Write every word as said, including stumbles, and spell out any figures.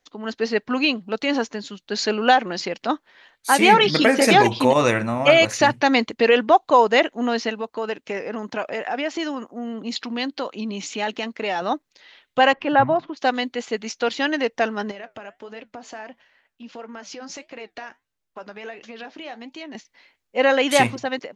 como una especie de plugin, lo tienes hasta en su tu celular, ¿no es cierto? Había Sí, me origi- parece se que es el había originado. vocoder, ¿no? Algo así. Exactamente, pero el vocoder, uno es el vocoder que era un tra- eh, había sido un, un instrumento inicial que han creado para que la Ujú. voz justamente se distorsione de tal manera para poder pasar información secreta cuando había la Guerra Fría, ¿me entiendes? Era la idea Sí. justamente